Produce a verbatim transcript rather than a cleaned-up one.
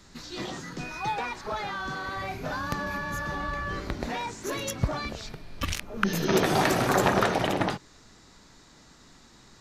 That's what I love. Nestle Crunch.